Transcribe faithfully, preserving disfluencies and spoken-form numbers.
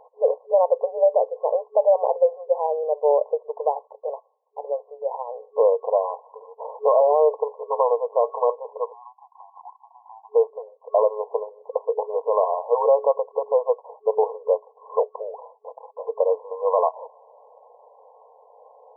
se určitě na to podívejte, ať už na Instagramu adventní běhání nebo Facebooková skupina adventní běhání. To je krásný. No a já, jak jsem si říkal na začátku, mám těch profilů, ale mě se nejvíc asi ověřila Heureka tečka cé zet nebo hlídač shopů, jak jste tady zmiňovala.